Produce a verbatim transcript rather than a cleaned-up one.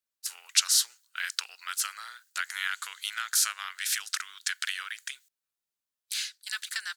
času a je to obmedzené, tak nejako inak sa vám vyfiltrujú tie priority? Mne napríklad